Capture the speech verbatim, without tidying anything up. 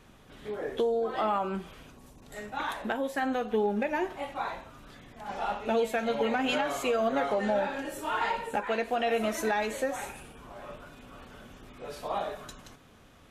tú um, vas usando tu, ¿verdad? Vas usando tu imaginación de cómo la puedes poner en slices.